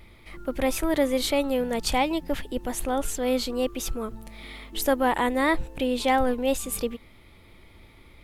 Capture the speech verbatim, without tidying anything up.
Попросил разрешения у начальников и послал своей жене письмо, чтобы она приезжала вместе с ребятами.